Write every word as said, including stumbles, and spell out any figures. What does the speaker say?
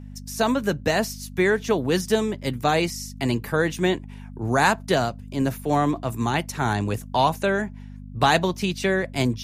some of the best spiritual wisdom, advice, and encouragement wrapped up in the form of my time with author, Bible teacher, and